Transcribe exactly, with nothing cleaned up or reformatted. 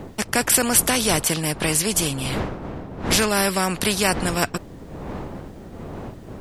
как самостоятельное произведение. Желаю вам приятного